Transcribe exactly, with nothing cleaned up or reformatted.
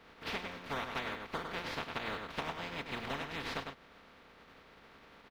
for a higher purpose, a higher calling, if you want to do something